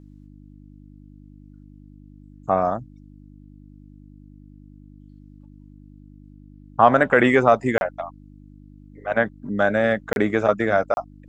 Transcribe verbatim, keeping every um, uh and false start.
हाँ हाँ, मैंने कढ़ी के साथ ही खाया था। मैंने मैंने कढ़ी के साथ ही खाया था।